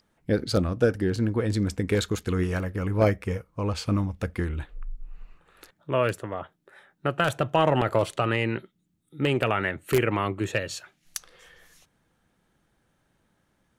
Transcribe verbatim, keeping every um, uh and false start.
Ja sanotaan, että kyllä se niin kuin ensimmäisten keskustelujen jälkeen oli vaikea olla sanomatta kyllä. Loistavaa. No tästä Parmakosta, niin minkälainen firma on kyseessä?